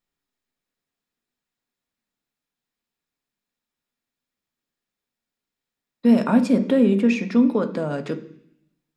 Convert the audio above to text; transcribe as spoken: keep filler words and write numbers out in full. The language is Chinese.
对，而且对于就是中国的就